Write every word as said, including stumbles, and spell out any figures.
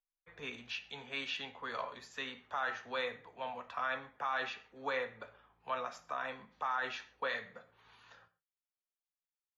page in Haitian Creole. You say page web one more time, page web. One last time, page web.